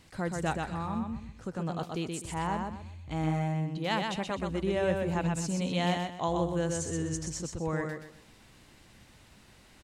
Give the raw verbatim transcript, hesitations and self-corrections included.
cards dot com, click on the Updates tab, and yeah, check out the video if you haven't seen it yet. All of this is to support